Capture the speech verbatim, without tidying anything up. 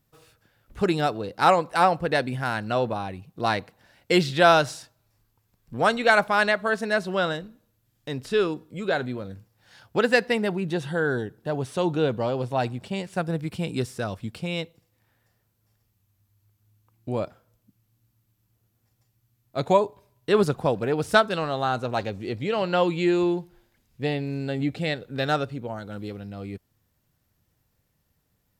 putting up with. I don't I don't put that behind nobody. Like, it's just, one, you got to find that person that's willing, and two, you got to be willing. What is that thing that we just heard that was so good, bro? It was like, you can't something if you can't yourself. You can't, what? A quote? It was a quote, but it was something on the lines of like, if, if you don't know you, then you can't, then other people aren't going to be able to know you.